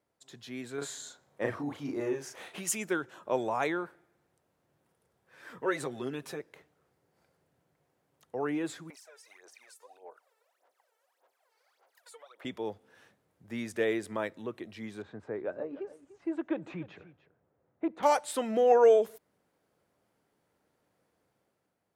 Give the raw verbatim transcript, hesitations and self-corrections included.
to Jesus and who he is, he's either a liar, or he's a lunatic, or he is who he says he is. He is the Lord. Some other people these days might look at Jesus and say, hey, he's, he's a good teacher. He taught some moral